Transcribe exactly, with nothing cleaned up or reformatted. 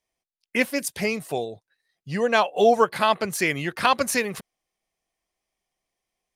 if it's painful, you are now overcompensating. You're compensating for